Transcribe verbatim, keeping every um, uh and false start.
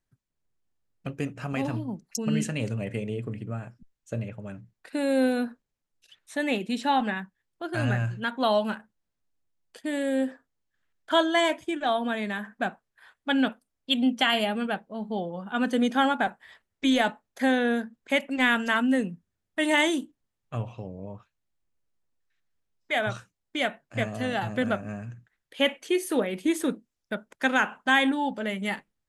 มันเป็นทำไมทโอ้โหำคุณมันมีเสน่ห์ตรงไหนเพลงนี้คุณคิดว่าเสน่ห์ของมันคือเสน่ห์ที่ชอบนะก็อ่คือเหมือนนัากร้องอ่ะคือท่อนแรกที่ร้องมาเลยนะแบบมันแบบอินใจอ่ะมันแบบโอ้โหเอามันจะมีท่อนว่าแบบเปรียบเธอเพชรงามน้ำหนึ่งเป็นไงโอ้โหเปรียบแบบเปรียบเปอ่ารียบเธออ่ะอ่าเป็นแบบอ่าอ่าเพชรที่สวยที่สุดแบบกระดัดได้รูปอะไรเงี้ย